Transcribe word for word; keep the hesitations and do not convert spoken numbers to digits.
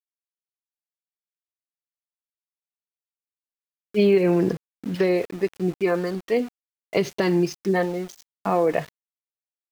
Sí, de una. De, definitivamente está en mis planes ahora.